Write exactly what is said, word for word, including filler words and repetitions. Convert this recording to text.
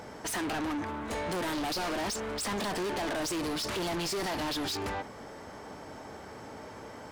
A Sant Ramon. Durant les obres s'han reduït els residus i l'emissió de gasos.